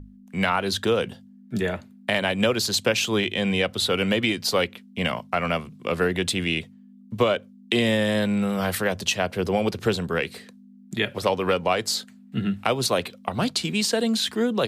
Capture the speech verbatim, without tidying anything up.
not as good. Yeah. And I noticed, especially in the episode, and maybe it's like, you know, I don't have a very good T V, but in, I forgot the chapter, the one with the prison break. Yeah. With all the red lights. Mm-hmm. I was like, are my T V settings screwed? Like,